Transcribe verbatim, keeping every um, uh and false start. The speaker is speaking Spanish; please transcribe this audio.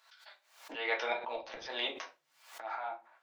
Llegué a tener como tres Elite. Ajá.